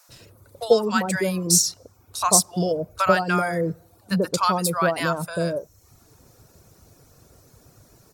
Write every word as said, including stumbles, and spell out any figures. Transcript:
all, all of my, my dreams plus more, but, but I know that the time is right now for